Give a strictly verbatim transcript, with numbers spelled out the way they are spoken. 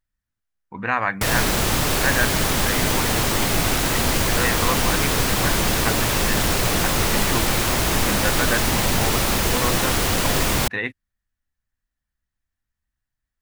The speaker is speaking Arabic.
وبيلعب على الجناح، فجأة تلاقي إن هو إيه، تلاقي خلاص مهاجم واحد محدش محدش بيشوفه. أنت فجأة تشوف إن هو مثلا الكورة قدامك، تلاقيه